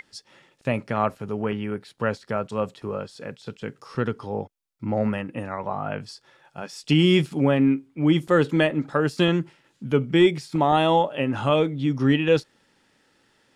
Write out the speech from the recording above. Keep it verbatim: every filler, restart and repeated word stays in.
Thank God for the way you expressed God's love to us at such a critical moment in our lives. Uh, Steve, when we first met in person, the big smile and hug you greeted us